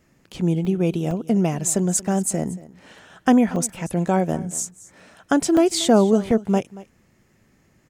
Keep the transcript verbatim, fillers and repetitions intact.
Community Radio in Madison, Wisconsin. I'm your host, Catherine Garvins. On tonight's show, we'll hear my...